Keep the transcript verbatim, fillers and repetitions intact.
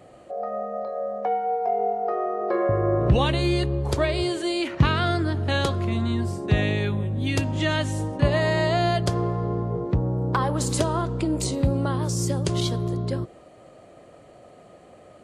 What are you crazy? How in the hell can you say what you just said? I was talking to myself, shut the door.